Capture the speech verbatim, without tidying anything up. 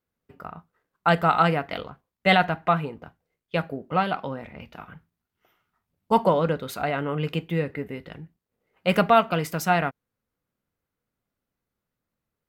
aikaa. Aikaa ajatella, pelätä pahinta ja googlailla oireitaan. Koko odotusajan on liki työkyvytön, eikä palkkallista sairautta